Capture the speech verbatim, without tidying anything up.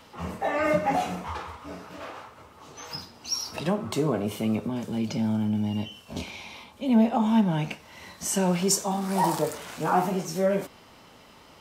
If you don't do anything, it might lay down in a minute. Anyway, oh, hi, Mike. So he's all ready to, you know, I think it's very